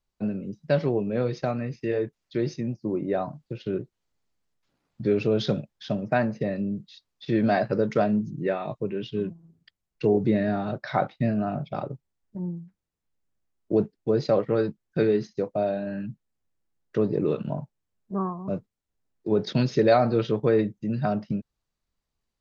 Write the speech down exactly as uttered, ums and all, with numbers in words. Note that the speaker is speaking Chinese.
的明星，但是我没有像那些追星族一样，就是比如说省省饭钱去去买他的专辑啊，或者是周边啊、卡片啊啥的。嗯，我我小时候特别喜欢周杰伦嘛，哦，我充其量就是会经常听